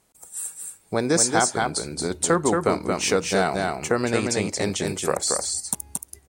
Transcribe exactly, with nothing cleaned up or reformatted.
When this, when this happens, happens, the turbo, the turbo pump will shut down, down terminating, terminating engine thrust. thrust.